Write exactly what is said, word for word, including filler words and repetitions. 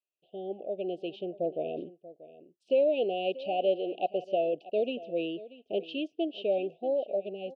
Home Organization Program. Sarah and I chatted in episode thirty-three, and she's been sharing her organized